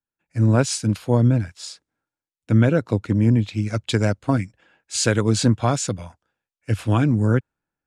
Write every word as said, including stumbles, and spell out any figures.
in less than four minutes. The medical community up to that point said it was impossible. If one were